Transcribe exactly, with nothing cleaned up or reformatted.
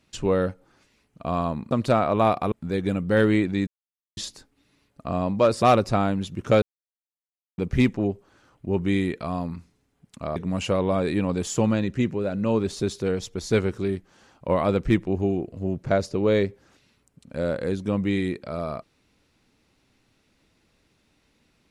where um, sometimes a lot, a lot they're gonna bury the, um, but a lot of times because the people will be, um, uh, mashallah, you know, there's so many people that know this sister specifically, or other people who who passed away. Uh, it's gonna be. Uh,